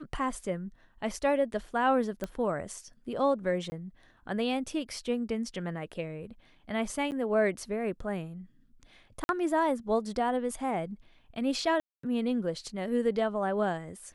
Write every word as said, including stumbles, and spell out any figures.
Past him, I started The Flowers of the Forest, the old version, on the antique stringed instrument I carried, and I sang the words very plain. Tommy's eyes bulged out of his head, and he shouted at me in English to know who the devil I was.